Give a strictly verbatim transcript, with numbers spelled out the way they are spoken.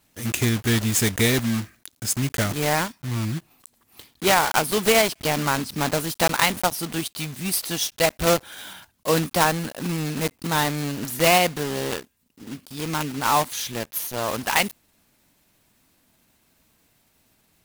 in Kill Bill, diese gelben Sneaker. Ja. Mhm. Ja, also wäre ich gern manchmal, dass ich dann einfach so durch die Wüste steppe und dann m, mit meinem Säbel jemanden aufschlitze und einfach